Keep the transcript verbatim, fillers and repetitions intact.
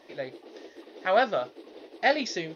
Like, however, Ellie soon